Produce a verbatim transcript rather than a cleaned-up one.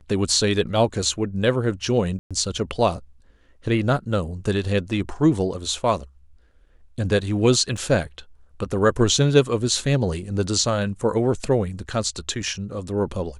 They would say that Malchus would never have joined in such a plot had he not known that it had the approval of his father, and that he was, in fact, but the representative of his family in the design for overthrowing the constitution of the Republic.